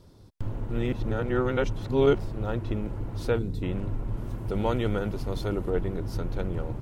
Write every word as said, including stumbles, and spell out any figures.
In relation to school, nineteen seventeen, the monument is now celebrating its centennial.